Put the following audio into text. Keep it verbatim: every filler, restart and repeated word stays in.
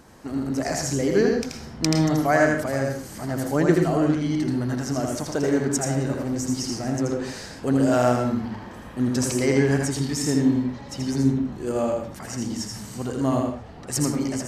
unser erstes Label. Das war ja, war ja, waren ja Freunde von Audiolied und man hat das immer als Tochterlabel bezeichnet, auch wenn das nicht so sein sollte. Und, ähm, und das Label hat sich ein bisschen, sich ein bisschen ja, weiß nicht, es wurde immer, es ist immer, also